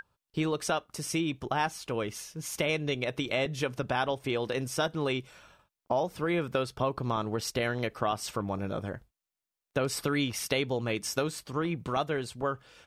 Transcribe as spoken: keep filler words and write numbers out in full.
He looks up to see Blastoise standing at the edge of the battlefield, and suddenly, all three of those Pokemon were staring across from one another. Those three stablemates, those three brothers were